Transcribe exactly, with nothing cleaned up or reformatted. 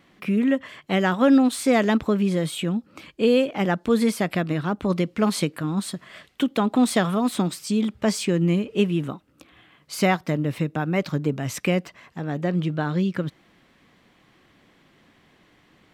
Elle a renoncé à l'improvisation et elle a posé sa caméra pour des plans séquences, tout en conservant son style passionné et vivant. Certes, elle ne fait pas mettre des baskets à Madame du Barry comme